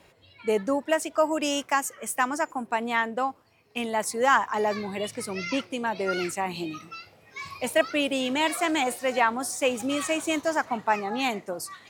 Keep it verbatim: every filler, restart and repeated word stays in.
de Duplas Psicojurídicas estamos acompañando en la ciudad a las mujeres que son víctimas de violencia de género. Este primer semestre llevamos seis mil seiscientos acompañamientos